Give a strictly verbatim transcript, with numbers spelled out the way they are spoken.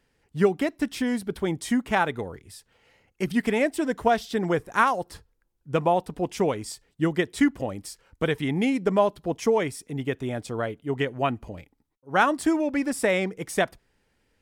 You'll get to choose between two categories. If you can answer the question without the multiple choice, you'll get two points. But if you need the multiple choice and you get the answer right, you'll get one point. Round two will be the same, except